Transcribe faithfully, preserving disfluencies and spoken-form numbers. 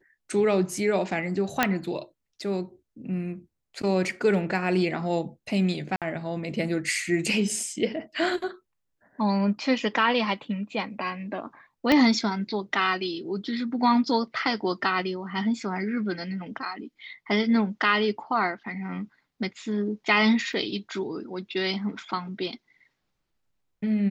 猪肉、鸡肉，反正就换着做，就嗯做各种咖喱，然后配米饭，然后每天就吃这些。嗯，确实咖喱还挺简单的，我也很喜欢做咖喱。我就是不光做泰国咖喱，我还很喜欢日本的那种咖喱，还是那种咖喱块儿，反正每次加点水一煮，我觉得也很方便。嗯，